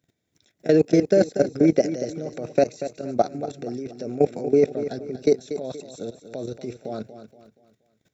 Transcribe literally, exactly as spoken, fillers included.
Educators agree that there is no perfect system, but most believe the move away from aggregate scores is a positive one.